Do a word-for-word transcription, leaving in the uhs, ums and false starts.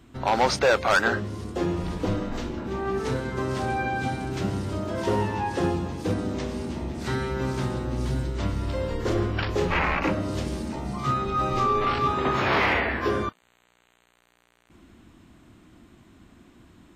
Almost there, partner.